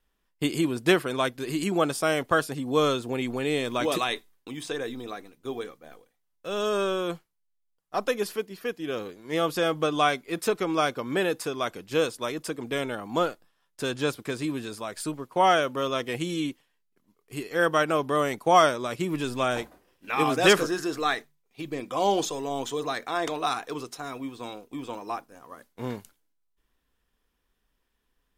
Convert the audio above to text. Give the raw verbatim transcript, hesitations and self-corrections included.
he he was different. Like the, he, he wasn't the same person he was when he went in. Like, what, t- like when you say that, you mean like in a good way or a bad way? Uh, I think it's fifty-fifty though. You know what I'm saying? But like it took him like a minute to like adjust. Like it took him down there a month to adjust because he was just like super quiet, bro. Like and he, he everybody know bro ain't quiet. Like he was just like no, nah, that's because it's just like he been gone so long. So it's like I ain't gonna lie. It was a time we was on we was on a lockdown, right? Mm.